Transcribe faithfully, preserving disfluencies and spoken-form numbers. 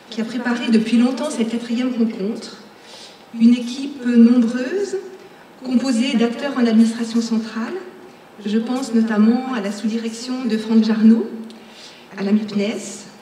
qui a préparé depuis longtemps cette quatrième rencontre. Une équipe nombreuse, composée d'acteurs en administration centrale. Je pense notamment à la sous-direction de Franck Jarnot, à la M I P N E S,